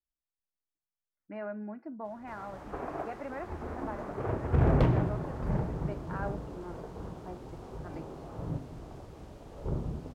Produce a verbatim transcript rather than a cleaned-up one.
Meu, é muito bom, real, assim. E é a primeira vez que eu trabalho no Brasil, das outras vezes, a última, mais especificamente.